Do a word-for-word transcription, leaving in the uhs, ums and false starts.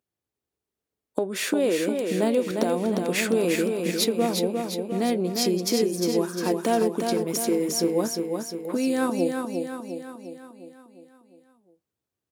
Obushwere nari okutaaha omu bushwere nikibaho nari nikikirizibwa hatari okugyemeserezibwa kwihaho.